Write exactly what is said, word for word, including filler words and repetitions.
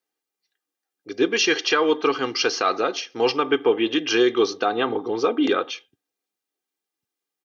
Gdyby się chciało trochę przesadzać, można by powiedzieć, że jego zdania mogą zabijać.